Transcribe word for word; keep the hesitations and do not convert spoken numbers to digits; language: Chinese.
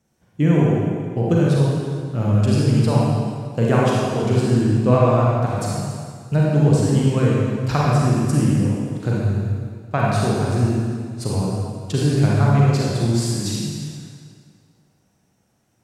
因为我我不能说，呃，就是民众的要求，我就是都要帮他达成。那如果是因为他们是自己有可能犯错还是什么，就是可能他没有讲出实情。